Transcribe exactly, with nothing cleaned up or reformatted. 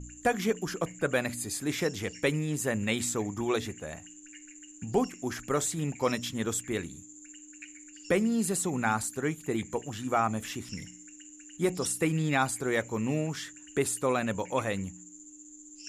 Takže už od tebe nechci slyšet, že peníze nejsou důležité. Buď už prosím konečně dospělý. Peníze jsou nástroj, který používáme všichni. Je to stejný nástroj jako nůž, pistole nebo oheň.